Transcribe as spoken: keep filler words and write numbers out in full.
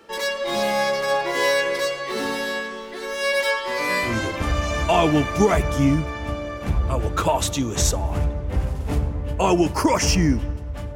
I will break you. I will cast you aside. I will crush you.